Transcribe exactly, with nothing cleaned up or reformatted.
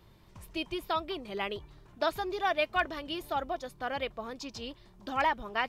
स्थिति संगीन हेलाणी। दशंधीर रेकर्ड भांगी सर्वोच्च स्तर में पहुंची धला भंगा